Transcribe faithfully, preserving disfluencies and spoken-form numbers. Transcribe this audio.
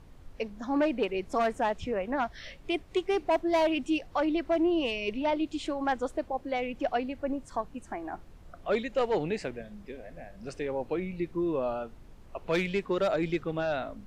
एकदमै धेरै चर्चा थियो हैन त्यतिकै पपुलारिटी अहिले पनि रियालिटी शोमा जस्तै पपुलारिटी अहिले पनि छ कि छैन अहिले त अब हुनै सक्दैन त्यो हैन जस्तै अब पहिलेको पहिलेको र अहिलेकोमा